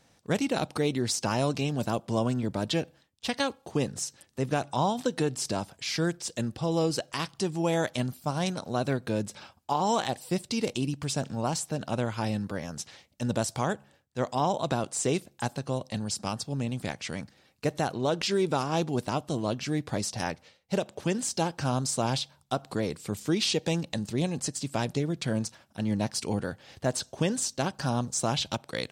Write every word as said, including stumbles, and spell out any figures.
Ready to upgrade your style game without blowing your budget? Check out Quince. They've got all the good stuff, shirts and polos, activewear, and fine leather goods, all at fifty to eighty percent less than other high-end brands. And the best part? They're all about safe, ethical, and responsible manufacturing. Get that luxury vibe without the luxury price tag. Hit up quince.com slash upgrade for free shipping and three sixty-five day returns on your next order. That's quince.com slash upgrade.